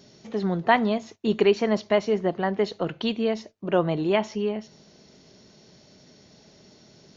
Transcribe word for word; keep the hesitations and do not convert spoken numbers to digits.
En aquestes muntanyes hi creixen espècies de plantes orquídies, bromeliàcies.